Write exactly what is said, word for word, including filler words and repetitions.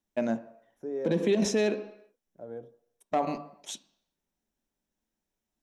Ana. Sí, es- ¿Prefieres ser A ver. fam-